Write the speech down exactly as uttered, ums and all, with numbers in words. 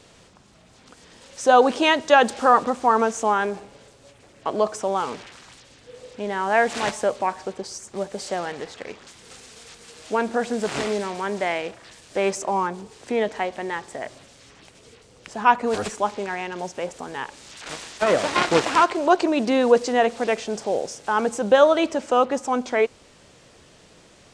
So we can't judge per performance on looks alone. You know, there's my soapbox with the, with the show industry. One person's opinion on one day based on phenotype, and that's it. So how can we be selecting our animals based on that? So how, how can, what can we do with genetic prediction tools? Um, its ability to focus on traits